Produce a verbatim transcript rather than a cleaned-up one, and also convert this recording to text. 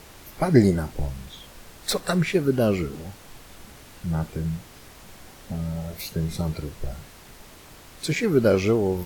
wpadli na pomysł, co tam się wydarzyło na tym, w tym Saint-Tropez. Co się wydarzyło